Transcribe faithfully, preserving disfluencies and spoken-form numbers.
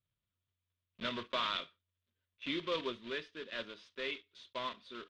Number five, Cuba was listed as a state sponsor